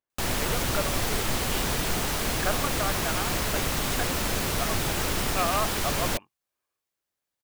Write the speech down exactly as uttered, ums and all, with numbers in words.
यं करोति कर्मकाण्डः सैच्छन्ति अभवम्।